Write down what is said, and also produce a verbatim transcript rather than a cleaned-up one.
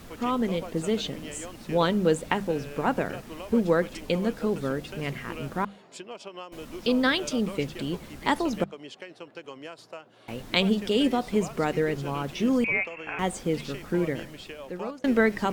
prominent positions. One was Ethel's brother, who worked in the covert Manhattan Project. In nineteen fifty, Ethel's brother and he gave up his brother-in-law, Julius, as his recruiter. The Rosenberg couple